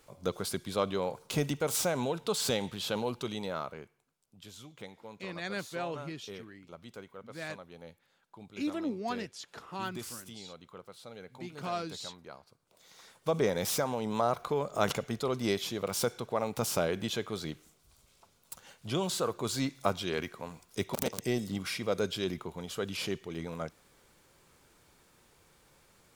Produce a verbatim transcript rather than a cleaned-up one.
da questo episodio che di per sé è molto semplice, molto lineare. Gesù che incontra una persona e la vita di quella persona viene completamente, il destino di quella persona viene completamente cambiato. Va bene, siamo in Marco al capitolo dieci, versetto quarantasei, dice così: giunsero così a Gerico, e come egli usciva da Gerico con i suoi discepoli e una